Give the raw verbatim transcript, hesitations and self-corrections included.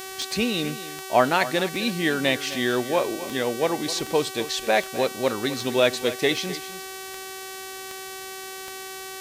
team are not going to be here next year. What, you know, what are we supposed to expect? What, what are reasonable expectations?